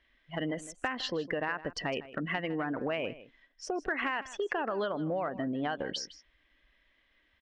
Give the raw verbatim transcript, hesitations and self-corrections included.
He had an especially good appetite from having run away, so perhaps he got a little more than the others.